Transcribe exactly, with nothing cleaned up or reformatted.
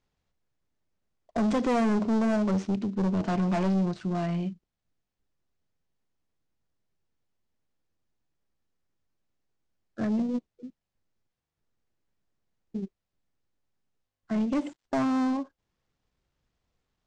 언제든 궁금한 거 있으면 또 물어봐. 나랑 알려주는 거 좋아해. 아니, 음, 알겠어.